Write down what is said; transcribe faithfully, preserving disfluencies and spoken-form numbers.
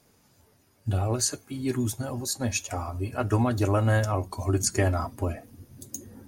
Dále se pijí různé ovocné šťávy a doma dělené alkoholické nápoje.